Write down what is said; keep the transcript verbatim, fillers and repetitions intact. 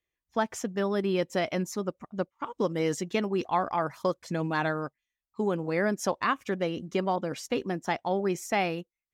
flexibility. It's a, and so the the problem is, again, we are our hook no matter who and where. And so after they give all their statements, I always say,